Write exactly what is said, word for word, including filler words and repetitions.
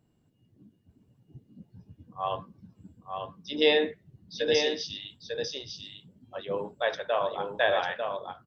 好，好，今天神的信息，神的信息啊，由赖传道郎带来到了。